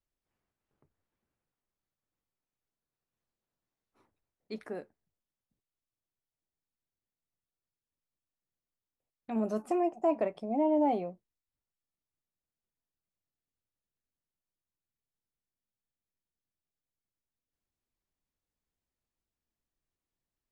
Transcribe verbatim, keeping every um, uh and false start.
行く。でもどっちも行きたいから決められないよ。